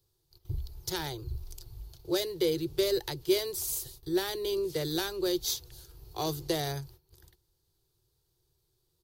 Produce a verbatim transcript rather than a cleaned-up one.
time when they rebel against learning the language of the